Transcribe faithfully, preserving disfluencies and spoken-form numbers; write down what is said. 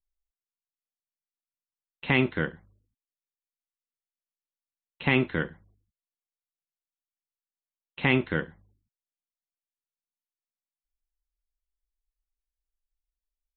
Canker, canker, canker.